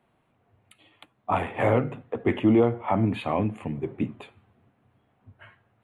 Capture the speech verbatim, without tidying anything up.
I heard a peculiar humming sound from the pit.